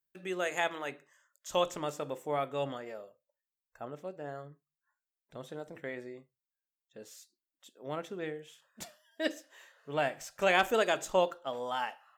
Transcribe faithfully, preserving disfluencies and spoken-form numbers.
It'd be like having like talk to myself before I go. I'm like, yo, calm the fuck down. Don't say nothing crazy. Just one or two beers. Relax. Like I feel like I talk a lot.